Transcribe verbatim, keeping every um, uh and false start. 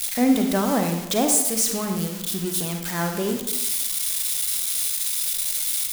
Earned a dollar just this morning, he began proudly.